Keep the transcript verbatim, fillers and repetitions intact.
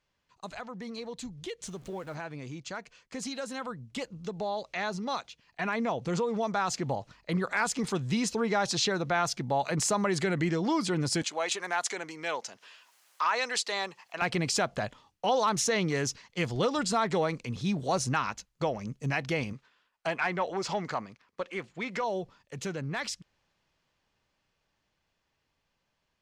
of ever being able to get to the point of having a heat check because he doesn't ever get the ball as much. And I know there's only one basketball, and you're asking for these three guys to share the basketball, and somebody's going to be the loser in the situation, and that's going to be Middleton. I understand, and I can accept that. All I'm saying is if Lillard's not going, and he was not going in that game, and I know it was homecoming, but if we go to the next